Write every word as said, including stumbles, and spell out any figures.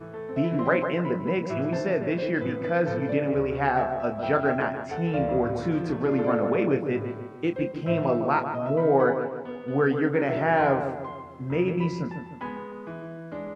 being right in the mix. And we said this year, because you didn't really have a juggernaut team or two to really run away with it, it became a lot more where you're going to have maybe some